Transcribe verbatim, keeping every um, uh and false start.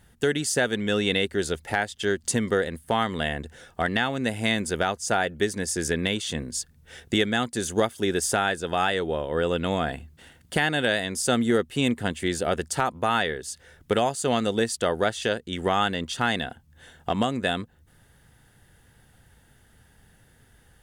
thirty-seven million acres of pasture, timber, and farmland are now in the hands of outside businesses and nations. The amount is roughly the size of Iowa or Illinois. Canada and some European countries are the top buyers, but also on the list are Russia, Iran, and China. Among them,